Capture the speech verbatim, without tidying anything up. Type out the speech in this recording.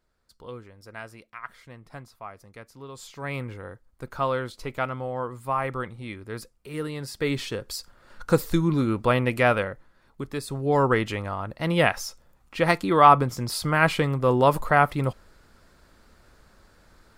explosions, and as the action intensifies and gets a little stranger, the colors take on a more vibrant hue. There's alien spaceships, Cthulhu blend together with this war raging on, and yes, Jackie Robinson smashing the Lovecraftian